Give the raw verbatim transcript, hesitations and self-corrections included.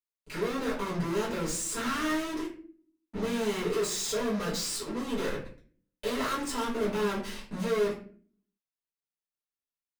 Greener on the other side, man, it's so much sweeter. And I'm talking about your